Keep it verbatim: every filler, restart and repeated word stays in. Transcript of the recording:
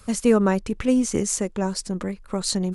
"As the Almighty pleases," said Glastonbury, crossing him.